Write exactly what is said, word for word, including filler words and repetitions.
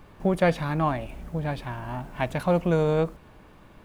พูดช้าๆหน่อยพูดช้าๆหายใจเข้าลึกๆ